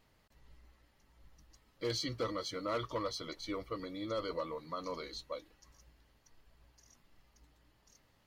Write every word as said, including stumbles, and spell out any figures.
Es internacional con la Selección femenina de balonmano de España.